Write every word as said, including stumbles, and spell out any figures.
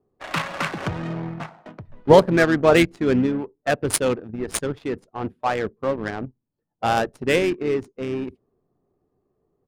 Welcome, everybody, to a new episode of the Associates on Fire program. Uh, today is a